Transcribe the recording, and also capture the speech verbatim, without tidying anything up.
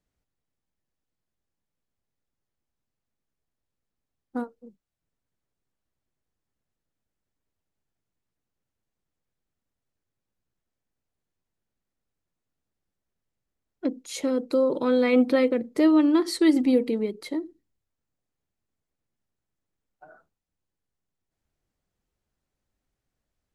हाँ। अच्छा, तो ऑनलाइन ट्राई करते हैं, वरना स्विस ब्यूटी भी अच्छा है।